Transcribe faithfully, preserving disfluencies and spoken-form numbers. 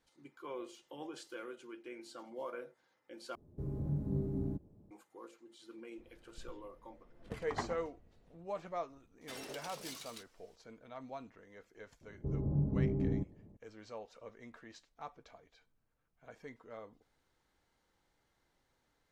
because all the steroids retain some water and some, of course, which is the main extracellular component. Okay, so what about, you know, there have been some reports, and, and I'm wondering if, if the, the weight gain is a result of increased appetite. And I think uh,